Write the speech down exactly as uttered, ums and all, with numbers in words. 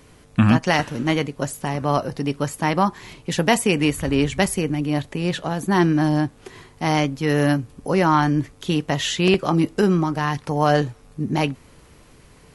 Uh-huh. Tehát lehet, hogy negyedik osztályba, ötödik osztályba, és a beszédészlelés, beszédmegértés az nem ö, egy ö, olyan képesség, ami önmagától meg